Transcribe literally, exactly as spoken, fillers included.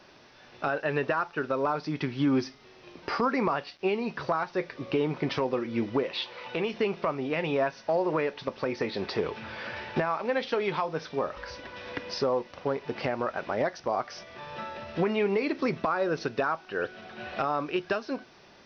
uh, an adapter that allows you to use pretty much any classic game controller you wish. Anything from the N E S all the way up to the PlayStation two. Now I'm going to show you how this works. So point the camera at my Xbox. When you natively buy this adapter, um, it doesn't